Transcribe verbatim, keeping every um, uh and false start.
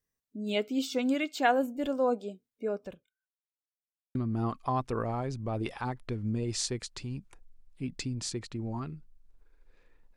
Нет, еще не рычал из берлоги, Петр. Amount authorized by the Act of May sixteenth, eighteen sixty-one.